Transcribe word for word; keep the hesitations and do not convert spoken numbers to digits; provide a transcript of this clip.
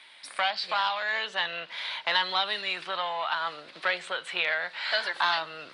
Fresh flowers, yeah. and and I'm loving these little um, bracelets here. Those are fun. Um,